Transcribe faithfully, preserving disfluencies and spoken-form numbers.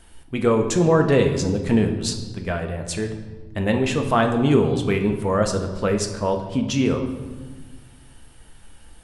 "We go two more days in the canoes," the guide answered, "and then we shall find the mules waiting for us at a place called Hijio."